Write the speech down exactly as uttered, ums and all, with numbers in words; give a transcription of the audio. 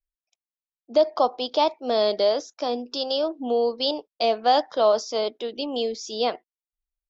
The copycat murders continue moving ever closer to the museum.